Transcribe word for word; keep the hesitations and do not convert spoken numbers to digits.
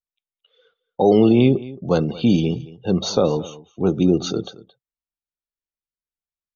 Only when He Himself reveals it.